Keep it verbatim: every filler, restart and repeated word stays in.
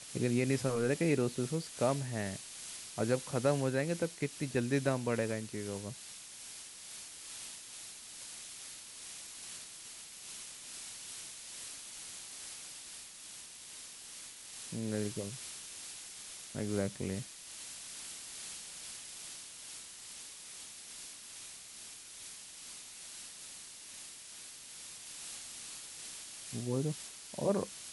लेकिन ये नहीं समझ रहे कि ये रिसोर्स कम है, और जब खत्म हो जाएंगे तब कितनी जल्दी दाम बढ़ेगा इन चीज़ों का। बिल्कुल। एग्जैक्टली। वो तो। और